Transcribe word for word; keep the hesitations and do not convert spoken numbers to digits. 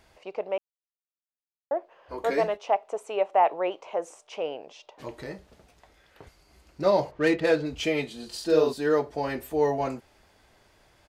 If you could make okay. We're going to check to see if that rate has changed. Okay. No, rate hasn't changed. It's still zero point four one.